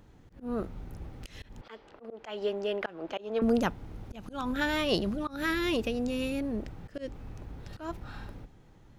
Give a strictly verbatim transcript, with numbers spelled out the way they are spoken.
อืมอะมึงใจเย็นๆก่อนมึงใจเย็นๆมึงอย่าอย่าเพิ่งร้องไห้อย่าเพิ่งร้องไห้ใจเย็นๆคือก็